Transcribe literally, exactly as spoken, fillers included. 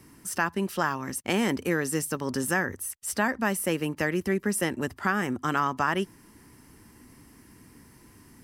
stopping flowers, and irresistible desserts. Start by saving thirty-three percent with Prime on all body